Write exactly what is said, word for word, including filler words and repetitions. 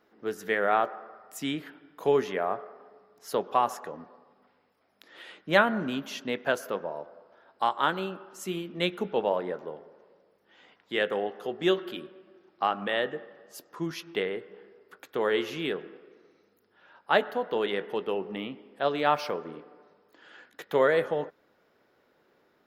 v zvěracích kožích s opaskom. Jan nič nepěstoval a ani si nekupoval jedlo. Jedl kobylky a med z puště, v které žil. Aj toto je podobný Eliášovi, kterého